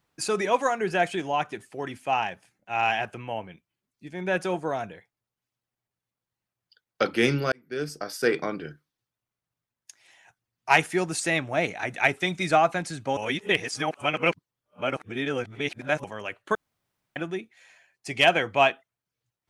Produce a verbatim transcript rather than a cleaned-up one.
So the over-under is actually locked at forty-five uh, at the moment. Do you think that's over-under? A game like this, I say under. I feel the same way. I I think these offenses both over like together, but